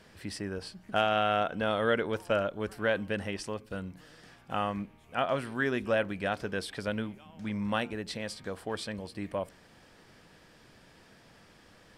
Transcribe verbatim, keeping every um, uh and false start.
if you see this. Uh, no, I wrote it with uh, with Rhett and Ben Hayslip, and um, I, I was really glad we got to this because I knew we might get a chance to go four singles deep off.